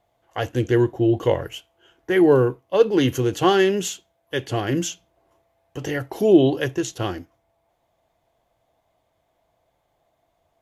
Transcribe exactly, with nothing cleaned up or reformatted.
I think they were cool cars. They were ugly for the times, at times, but they are cool at this time.